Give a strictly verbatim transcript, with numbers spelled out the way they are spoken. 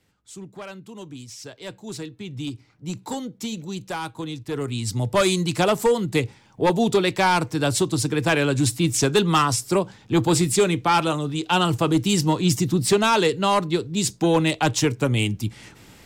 sul quarantuno bis e accusa il P D di contiguità con il terrorismo. Poi indica la fonte: ho avuto le carte dal sottosegretario alla giustizia Del Mastro, le opposizioni parlano di analfabetismo istituzionale, Nordio dispone accertamenti.